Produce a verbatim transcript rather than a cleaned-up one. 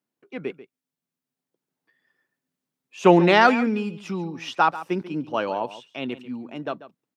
Your baby. So now you need to stop thinking playoffs, and if you end up